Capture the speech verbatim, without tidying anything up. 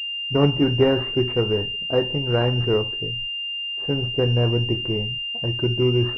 Don't you dare switch away. I think rhymes are okay, since they never decay. I could do this